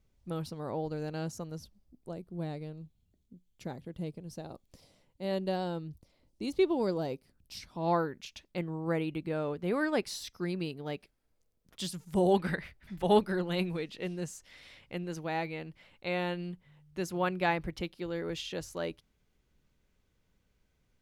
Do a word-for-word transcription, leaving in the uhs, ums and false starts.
Most of them are older than us on this like wagon tractor taking us out. And um, these people were like charged and ready to go. They were like screaming, like just vulgar, vulgar language in this, in this wagon. And this one guy in particular was just like,